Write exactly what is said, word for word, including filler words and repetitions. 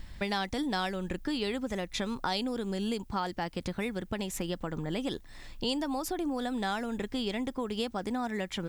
தமிழ்நாட்டில் நாளொன்றுக்கு எழுபது லட்சம் ஐநூறு மில்லி பால் பாக்கெட்டுகள் விற்பனை செய்யப்படும் நிலையில் இந்த மோசடி மூலம் நாளொன்றுக்கு இரண்டு கோடியே பதினாறு லட்சம்